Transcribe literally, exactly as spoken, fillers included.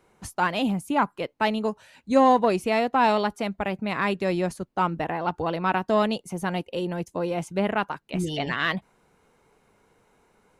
vastaan, eihän siakke, tai niinku, joo, voi siellä jotain olla tsemppareita, että meidän äiti on juossut Tampereella puolimaratoni, se sanoi, että ei noit voi edes verrata keskenään. Niin.